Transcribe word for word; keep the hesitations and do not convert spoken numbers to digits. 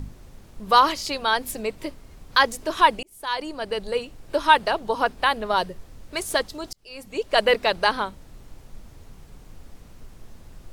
ਵਾਹ ਸ਼੍ਰੀਮਾਨ ਸਮਿਥ, ਅੱਜ ਤੁਹਾਡੀ ਸਾਰੀ ਮਦਦ ਲਈ ਤੁਹਾਡਾ ਬਹੁਤ ਧੰਨਵਾਦ। ਮੈਂ ਸੱਚਮੁੱਚ ਇਸ ਦੀ ਕਦਰ ਕਰਦਾ ਹਾਂ।